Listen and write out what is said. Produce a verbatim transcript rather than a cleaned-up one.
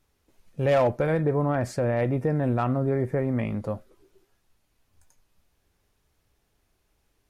Le opere devono essere edite nell'anno di riferimento.